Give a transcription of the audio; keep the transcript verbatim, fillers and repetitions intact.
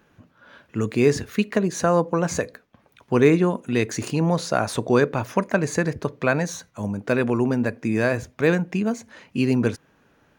lo que es fiscalizado por la S E C. Por ello, le exigimos a Socoepa fortalecer estos planes, aumentar el volumen de actividades preventivas y de inversión.